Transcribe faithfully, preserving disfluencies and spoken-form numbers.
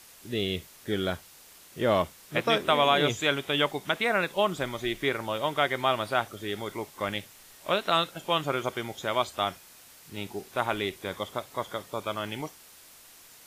Niin, kyllä. Joo. Et no, nyt tavallaan, niin. Jos siellä nyt on joku... Mä tiedän, että on semmosia firmoja, on kaiken maailman sähköisiä ja muita lukkoja, niin otetaan sponsorisopimuksia vastaan niin kuin tähän liittyen, koska, koska tota noin, niin musta